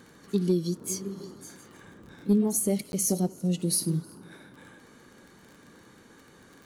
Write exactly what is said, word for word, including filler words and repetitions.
Il l'évite. Il m'encercle et se rapproche doucement.